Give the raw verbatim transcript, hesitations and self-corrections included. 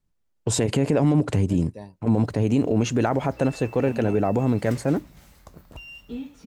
بص، هي كده كده هم مجتهدين. انت هم مجتهدين ومش بيلعبوا حتى نفس الكرة اللي كانوا بيلعبوها من كام سنة.